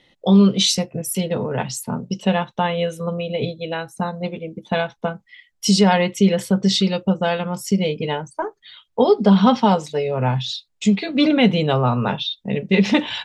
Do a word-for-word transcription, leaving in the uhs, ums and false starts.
onun işletmesiyle uğraşsan, bir taraftan yazılımıyla ilgilensen, ne bileyim bir taraftan ticaretiyle, satışıyla, pazarlamasıyla ilgilensen o daha fazla yorar. Çünkü bilmediğin alanlar. Hani bir,